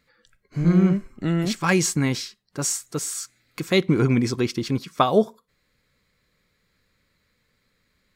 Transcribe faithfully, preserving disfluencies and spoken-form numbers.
hm, mhm. ich weiß nicht. Das, das gefällt mir irgendwie nicht so richtig. Und ich war auch